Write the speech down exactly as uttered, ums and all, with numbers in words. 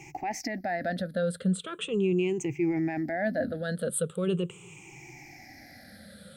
requested by a bunch of those construction unions, if you remember, that the ones that supported the